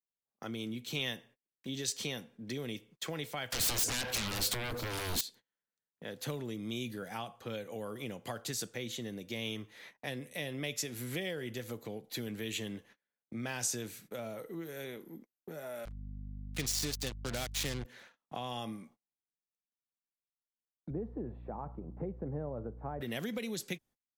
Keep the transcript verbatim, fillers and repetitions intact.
I mean, you can't, you just can't do any twenty-five percent snapcount historically is uh, totally meager output or, you know, participation in the game, and, and makes it very difficult to envision massive, uh, uh, uh consistent production. Um, this is shocking. Taysom Hill as a tight end. Everybody was picking